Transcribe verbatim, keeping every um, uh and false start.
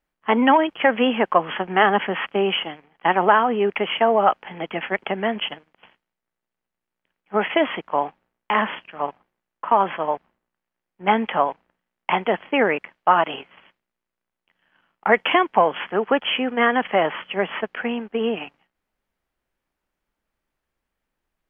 Anoint your vehicles of manifestation that allow you to show up in the different dimensions. Your physical, astral, causal, mental, and etheric bodies are temples through which you manifest your supreme being.